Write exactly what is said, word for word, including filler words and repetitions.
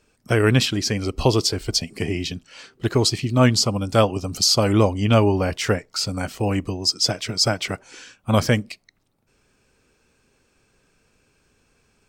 they were initially seen as a positive for team cohesion. But of course, if you've known someone and dealt with them for so long, you know all their tricks and their foibles, et cetera, et cetera. And I think